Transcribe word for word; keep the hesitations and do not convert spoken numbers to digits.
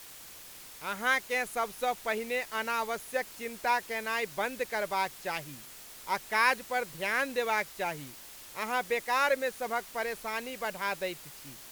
अहाँकेँ सबसँ पहिने अनावश्यक चिन्ता कयनाय बन्द करबाक चाही आ काज पर ध्यान देबाक चाही। अहाँ बेकारमे सभक परेशानी बढ़ा दैत छी।